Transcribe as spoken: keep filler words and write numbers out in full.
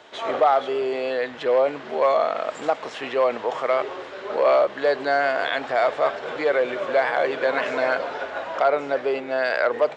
في بعض الجوانب ونقص في جوانب أخرى، وبلادنا عندها آفاق كبيرة للفلاحة. إذا نحن قارنا بين ربطنا